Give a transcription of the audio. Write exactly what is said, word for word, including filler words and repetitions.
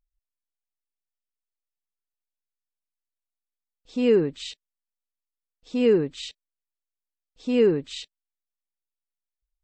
huge, huge, huge.